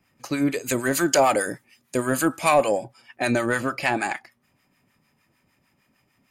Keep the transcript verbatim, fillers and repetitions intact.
include the River Dodder, the River Poddle, and the River Camac.